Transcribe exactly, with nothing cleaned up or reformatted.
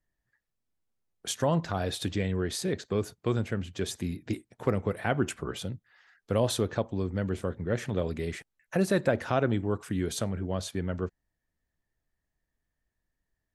strong ties to January sixth, both both in terms of just the the quote unquote average person, but also a couple of members of our congressional delegation. How does that dichotomy work for you as someone who wants to be a member of